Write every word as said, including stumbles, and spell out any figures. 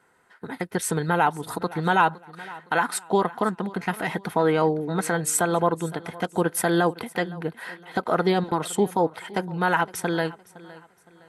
محتاج ترسم الملعب وتخطط الملعب. على عكس الكوره، الكوره انت ممكن تلعب في اي حته فاضيه. ومثلا السله برضو انت بتحتاج كره سله، وبتحتاج بتحتاج ارضيه مرصوفه، وبتحتاج ملعب سله.